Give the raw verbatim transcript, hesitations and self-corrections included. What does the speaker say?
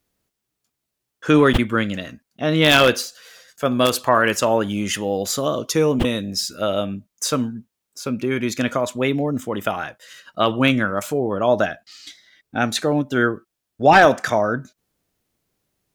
who are you bringing in? And, you know, it's, for the most part, it's all usual. So, oh, Tillman's, um, some some dude who's going to cost way more than forty-five, a winger, a forward, all that. I'm scrolling through wild card.